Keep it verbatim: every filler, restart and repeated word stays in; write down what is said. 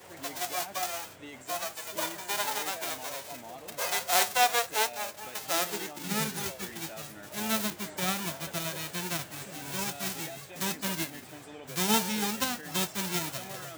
The exact, the exact speeds vary from model to model, but, uh, but usually on the order of thirty thousand R P M. The S W turns a little bit faster.